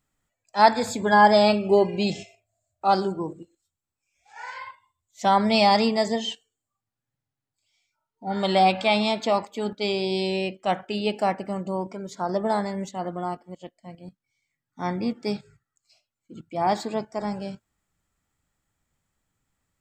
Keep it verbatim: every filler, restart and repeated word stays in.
आज ਅਸੀਂ बना रहे हैं गोभी, आलू गोभी। सामने आ रही नज़र, हूँ मैं लैके आई हाँ चौक चो तो कट ही कट के धो के मसाले बनाने, मसाले बना के फिर रखेंगे हांडी ते, फिर प्याज सुरख करांगे।